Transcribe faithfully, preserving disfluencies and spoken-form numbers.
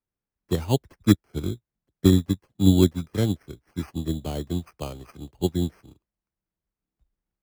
Der Hauptgipfel bildet nur die Grenze zwischen den beiden spanischen Provinzen.